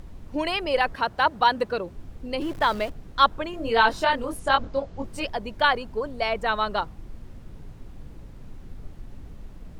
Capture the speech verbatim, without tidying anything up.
ਹੁਣੇ ਮੇਰਾ ਖਾਤਾ ਬੰਦ ਕਰੋ, ਨਹੀਂ ਤਾਂ ਮੈਂ ਆਪਣੀ ਨਿਰਾਸ਼ਾ ਨੂੰ ਸਭ ਤੋਂ ਉੱਚੇ ਅਧਿਕਾਰੀ ਕੋਲ ਲੈ ਜਾਵਾਂਗਾ।